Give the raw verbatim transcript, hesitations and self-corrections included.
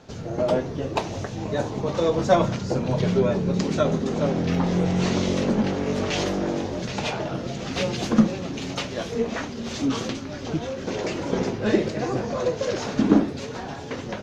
Okay. Ya, foto bersama semua ketua. Foto bersama, foto bersama. Ya. Hey, kenapa?